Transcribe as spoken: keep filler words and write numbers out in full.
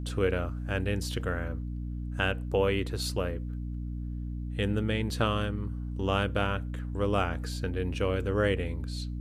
Twitter, and Instagram at Boy You to Sleep. In the meantime, lie back, relax, and enjoy the readings.